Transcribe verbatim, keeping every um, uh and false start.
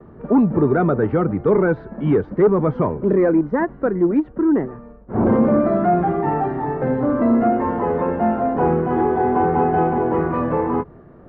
Un programa de Jordi Torres i Esteve Bassols. Realitzat per Lluís Prunera.